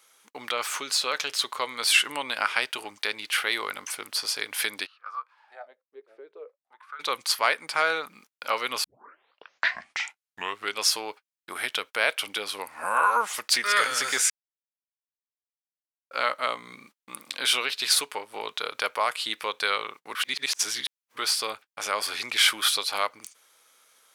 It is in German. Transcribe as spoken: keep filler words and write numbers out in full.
um da full circle zu kommen, es ist immer eine Erheiterung, Danny Trejo in einem Film zu sehen, finde ich. Also, ja. mir, mir, gefällt er, mir gefällt er im zweiten Teil, auch wenn er so, wenn er so, you hit a bat und der so, verzieht das ganze Gesicht. Äh, ähm, ist schon richtig super, wo der, der Barkeeper, der, wo du nichts siehst, was sie auch so hingeschustert haben,